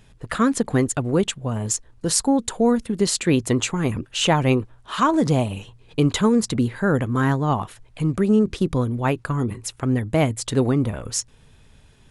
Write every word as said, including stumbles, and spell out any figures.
the consequence of which was the school tore through the streets in triumph, shouting, "Holiday!" in tones to be heard a mile off, and bringing people in white garments from their beds to the windows.